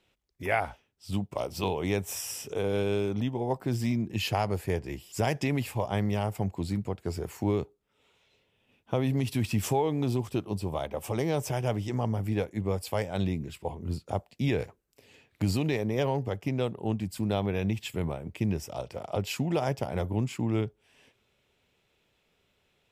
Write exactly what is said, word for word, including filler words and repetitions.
Ja. Super, so jetzt, äh, liebe Rockcousine, ich habe fertig. Seitdem ich vor einem Jahr vom Cousin-Podcast erfuhr, habe ich mich durch die Folgen gesuchtet und so weiter. Vor längerer Zeit habe ich immer mal wieder über zwei Anliegen gesprochen. Habt ihr gesunde Ernährung bei Kindern und die Zunahme der Nichtschwimmer im Kindesalter? Als Schulleiter einer Grundschule